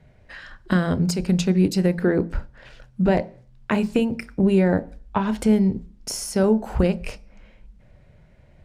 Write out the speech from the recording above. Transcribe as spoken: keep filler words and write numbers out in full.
um, to contribute to the group. But I think we are often so quick